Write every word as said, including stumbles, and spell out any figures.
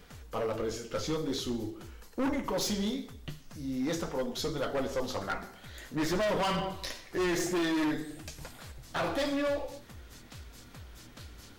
para la presentación de su único C D y esta producción de la cual estamos hablando. Mi estimado Juan, este, Artemio